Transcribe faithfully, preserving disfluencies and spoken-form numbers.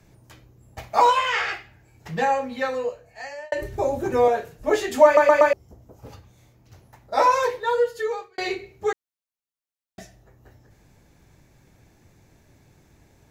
Ah! Now I'm yellow and polka dot. Push it twice. Ah! Now there's two of me. Push